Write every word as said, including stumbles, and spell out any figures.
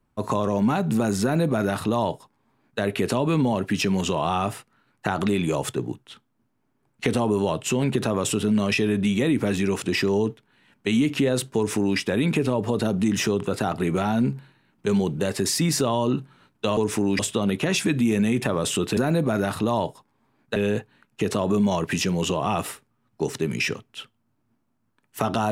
کارآمد و زن بداخلاق در کتاب مارپیچ مضاعف تقلیل یافته بود. کتاب واتسون که توسط ناشر دیگری پذیرفته شد به یکی از پرفروشترین کتاب‌ها تبدیل شد و تقریباً به مدت سی سال پرفروش داستان کشف دی ان ای توسط زن بداخلاق در کتاب مارپیچ مضاعف گفته می‌شد. فقط